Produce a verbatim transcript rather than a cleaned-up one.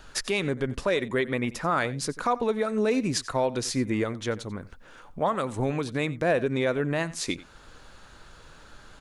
This game had been played a great many times. A couple of young ladies called to see the young gentleman, one of whom was named Bet and the other Nancy.